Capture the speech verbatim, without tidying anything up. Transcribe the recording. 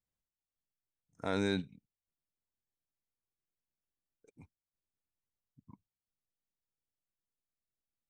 Hani